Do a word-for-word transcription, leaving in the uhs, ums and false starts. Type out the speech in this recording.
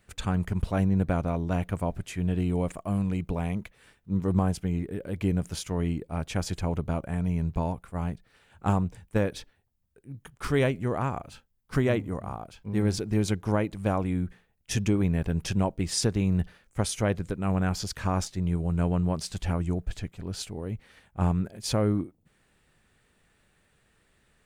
time complaining about our lack of opportunity, or if only blank. It reminds me again of the story uh, Chelsea told about Annie and Bach, right? Um, that create your art, create your art. Mm. There is there's a great value to doing it, and to not be sitting frustrated that no one else is casting you, or no one wants to tell your particular story. Um, so